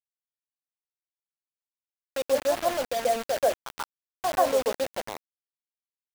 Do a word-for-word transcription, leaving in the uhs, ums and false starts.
我觉得他们人人最好。那如果是什么？